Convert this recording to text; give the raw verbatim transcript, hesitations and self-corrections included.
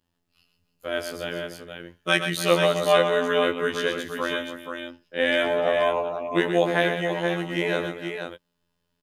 Fascinating. Fascinating. Thank you so much, Mike. We really appreciate you, friend. And uh, we will have you on again.